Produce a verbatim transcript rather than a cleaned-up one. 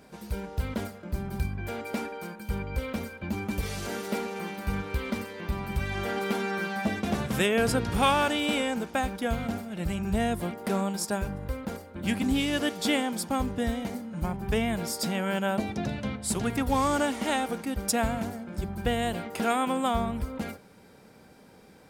There's a party in the backyard, it ain't never gonna stop. You can hear the jams pumping, my band is tearing up. So if you wanna have a good time, you better come along.